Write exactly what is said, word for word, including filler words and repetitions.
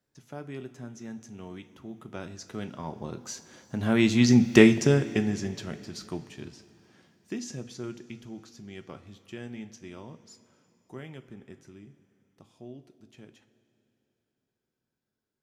Fabio Latanziantonori talk about his current artworks and how he is using data in his interactive sculptures. This episode, he talks to me about his journey into the arts, growing up in Italy, the hold the church